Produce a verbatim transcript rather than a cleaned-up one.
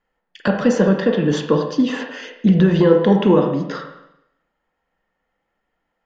Après sa retraite de sportif, il devient tantôt arbitre.